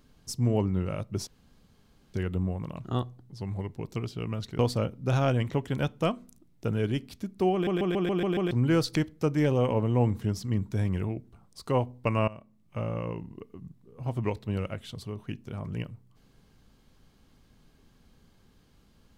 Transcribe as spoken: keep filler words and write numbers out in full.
mål nu är att besegra demonerna ja. som håller på att terrorisera mänskligheten. Så här, det här är en klockren etta. Den är riktigt dålig. Som lösklippta delar av en långfilm som inte hänger ihop. Skaparna uh, har för bråttom att göra action så de skiter i handlingen.